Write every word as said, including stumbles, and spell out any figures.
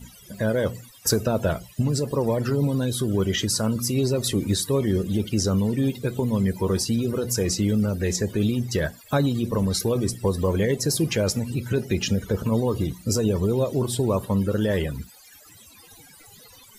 РФ. Цитата. «Ми запроваджуємо найсуворіші санкції за всю історію, які занурюють економіку Росії в рецесію на десятиліття, а її промисловість позбавляється сучасних і критичних технологій», заявила Урсула фон дер Ляєн.